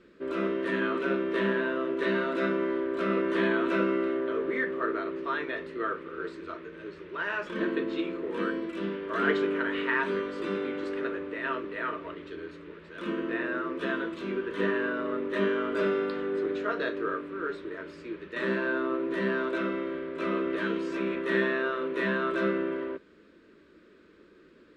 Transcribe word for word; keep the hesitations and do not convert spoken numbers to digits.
Down, up, down, down, up, up, down, up. Now, the weird part about applying that to our verse is on the, is the last F and G chord are actually kind of halving, so you can do just kind of a down, down up on each of those chords. F with a down, down, up, G with a down, down, up. So we tried that through our verse. We'd have C with a down, down, up, up, down, C, down, down, up.